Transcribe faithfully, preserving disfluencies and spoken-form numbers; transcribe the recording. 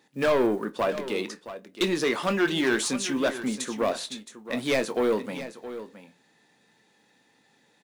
No, replied the gate. It is a hundred years since you left me to rust, and he has oiled me.